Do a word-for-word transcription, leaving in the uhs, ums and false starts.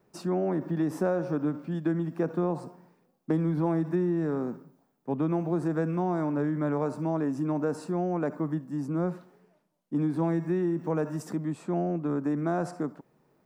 Et puis les sages, depuis deux mille quatorze, ben, ils nous ont aidés euh, pour de nombreux événements. Et on a eu malheureusement les inondations, la covid dix-neuf. Ils nous ont aidés pour la distribution de, des masques.